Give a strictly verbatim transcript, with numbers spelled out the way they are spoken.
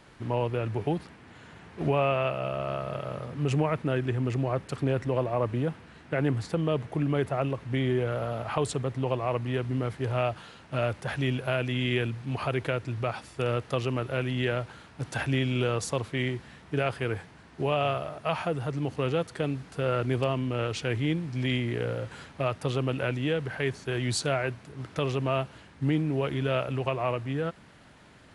مواضيع البحوث، ومجموعتنا اللي هي مجموعة تقنيات اللغة العربية يعني مهتمة بكل ما يتعلق بحوسبة اللغة العربية بما فيها التحليل الآلي، محركات البحث، الترجمة الآلية، التحليل الصرفي إلى آخره. وأحد هذه المخرجات كانت نظام شاهين للترجمة الآلية بحيث يساعد الترجمة من وإلى اللغة العربية.